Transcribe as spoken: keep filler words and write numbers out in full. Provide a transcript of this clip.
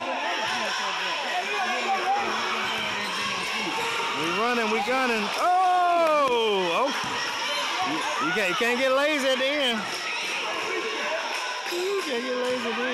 We running, we gunning. Oh! Oh! You, you, can't, you can't get lazy at the end. You can't get lazy at the end.